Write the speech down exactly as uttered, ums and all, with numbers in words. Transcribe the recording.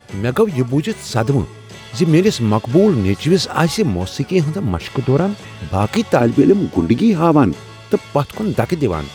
مےٚ گوٚو یہ بوٗزتھ صدمہ ز میٲنس مقبول نیٚچوس آسہ موسیقی ہنٛز مشقہ دوران باقٕے طٲلبہ علم غنڈگی ہاوان تہٕ پتھ کُن دکہٕ دِوان۔